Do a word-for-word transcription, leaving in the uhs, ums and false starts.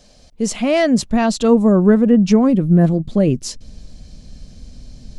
His hands passed over a riveted joint of metal plates.